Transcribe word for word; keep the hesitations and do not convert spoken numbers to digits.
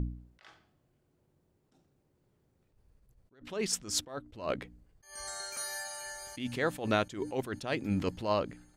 Replace the spark plug. Be careful not to over-tighten the plug.